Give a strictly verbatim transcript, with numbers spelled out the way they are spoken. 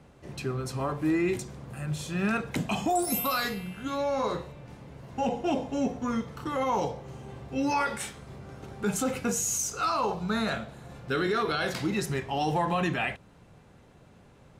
Feel his heartbeat. And shit. Oh my god! Holy cow! What? That's like a, oh man. There we go, guys. We just made all of our money back.